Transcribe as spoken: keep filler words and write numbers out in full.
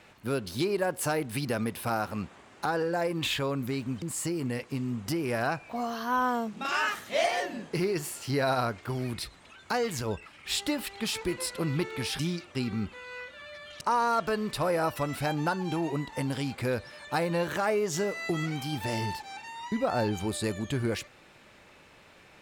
wird jederzeit wieder mitfahren. Allein schon wegen der Szene, in der... Oha. Machen! Ist ja gut. Also, Stift gespitzt und mitgeschrieben. Abenteuer von Fernando und Enrique. Eine Reise um die Welt. Überall, wo es sehr gute Hörspiele